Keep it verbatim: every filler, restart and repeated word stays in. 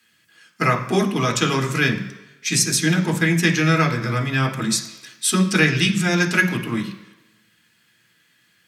Raportul acelor vremi și sesiunea conferinței generale de la Minneapolis sunt relicve ale trecutului.